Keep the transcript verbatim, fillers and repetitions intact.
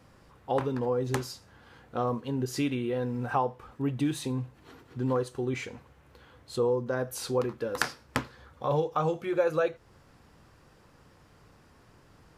all the noises um, in the city and help reducing the noise pollution. So that's what it does. I, ho I hope you guys like